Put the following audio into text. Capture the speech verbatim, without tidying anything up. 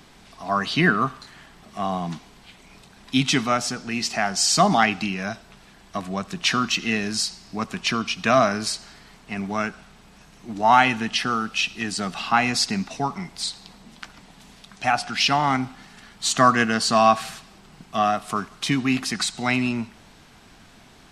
are here, um, each of us at least has some idea of what the church is, what the church does, and what why the church is of highest importance. Pastor Sean started us off uh, for two weeks explaining